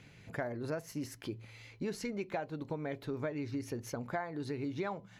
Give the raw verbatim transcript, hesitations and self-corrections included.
Carlos Assis. E o Sindicato do Comércio Varejista de São Carlos e região